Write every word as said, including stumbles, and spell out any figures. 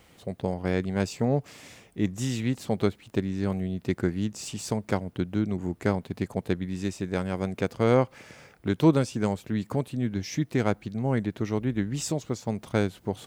sont en réanimation et dix-huit sont hospitalisés en unité Covid. six cent quarante-deux nouveaux cas ont été comptabilisés ces dernières vingt-quatre heures. Le taux d'incidence, lui, continue de chuter rapidement. Il est aujourd'hui de huit cent soixante-treize pour